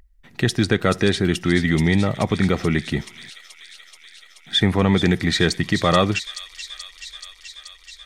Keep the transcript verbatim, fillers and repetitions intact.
και στις δεκατέσσερις του ίδιου μήνα από την Καθολική. Σύμφωνα με την εκκλησιαστική παράδοση,